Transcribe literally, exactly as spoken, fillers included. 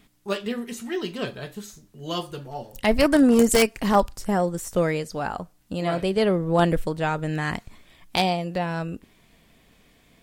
Like, it's really good. I just love them all. I feel the music helped tell the story as well. You know, right. They did a wonderful job in that. And um,